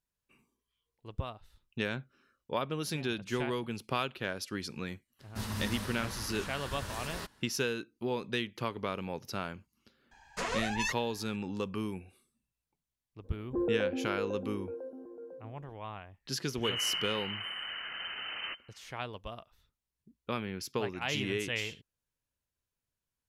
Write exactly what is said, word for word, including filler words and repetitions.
LaBeouf. Yeah. Well, I've been listening yeah, to Joe Shia- Rogan's podcast recently, uh-huh. and he pronounces it... Shia LaBeouf on it? He said... Well, they talk about him all the time. And he calls him LaBoo. LaBoo? Yeah, Shia LaBeouf. I wonder why. Just because the way it's spelled. It's Shia LaBeouf. Oh, I mean, it was spelled like, with a G H. I even say...